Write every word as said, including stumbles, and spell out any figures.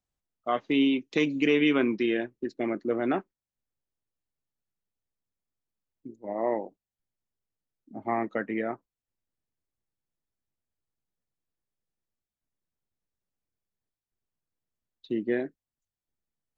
काफी thick gravy बनती है इसका मतलब है ना। वाह। हाँ कट गया। ठीक है।